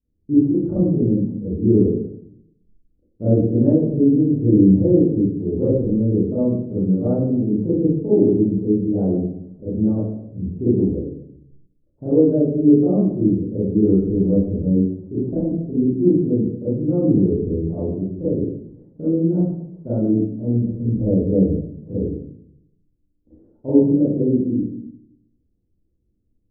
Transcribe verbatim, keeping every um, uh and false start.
is the continent of Europe. Those Germanic kingdoms who inherited the weaponry advanced from the Romans and took us forward into the age of knights and chivalry. However, the advances of European weaponry was thanks to the influence of non-European cultures too, so we must study and compare them too. Ultimately, the